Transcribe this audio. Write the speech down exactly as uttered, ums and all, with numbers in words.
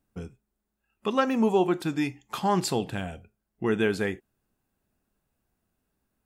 with. But let me move over to the Console tab, where there's a